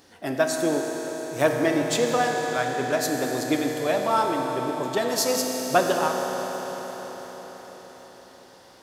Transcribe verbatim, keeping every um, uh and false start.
And that's to have many children, like the blessing that was given to Abraham in the book of Genesis, but there are